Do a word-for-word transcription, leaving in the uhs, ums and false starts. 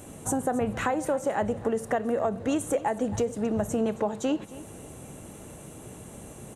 समेत ढाई सौ से अधिक पुलिसकर्मी और बीस से अधिक जेसीबी मशीनें पहुंची।